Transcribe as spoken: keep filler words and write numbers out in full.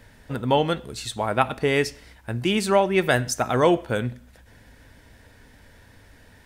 at the moment, which is why that appears. And these are all the events that are open